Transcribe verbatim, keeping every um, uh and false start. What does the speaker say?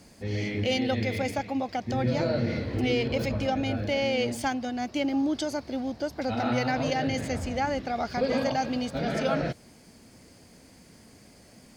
En lo que fue esta convocatoria, eh, efectivamente Sandoná tiene muchos atributos, pero también había necesidad de trabajar desde la administración.